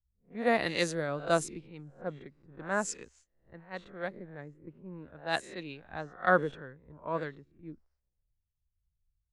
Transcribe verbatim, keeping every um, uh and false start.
Judah and Israel thus became subject to Damascus, and had to recognize the king of that city as arbiter in all their disputes.